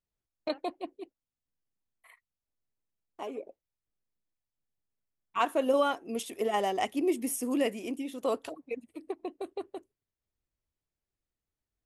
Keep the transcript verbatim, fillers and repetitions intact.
ايوه. عارفه اللي هو مش، لا لا لا اكيد مش بالسهوله دي، انتي مش متوقعه كده.